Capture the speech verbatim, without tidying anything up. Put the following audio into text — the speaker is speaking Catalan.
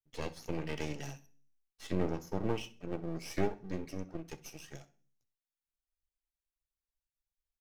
usats de manera aïllada, sinó de formes en evolució dins un context social.